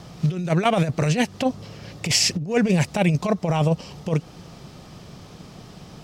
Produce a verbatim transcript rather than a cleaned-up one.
donde hablaba de proyectos que vuelven a estar incorporados por